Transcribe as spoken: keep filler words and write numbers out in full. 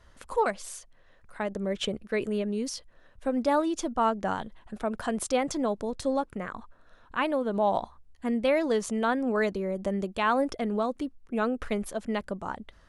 "Of course," cried the merchant, greatly amused. "From Delhi to Baghdad, and from Constantinople to Lucknow. I know them all, and there lives none worthier than the gallant and wealthy young Prince of Nekabad."